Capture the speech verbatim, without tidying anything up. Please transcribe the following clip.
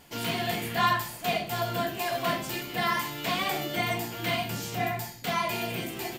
Till it stops, take a look at what you got, and then make sure that it is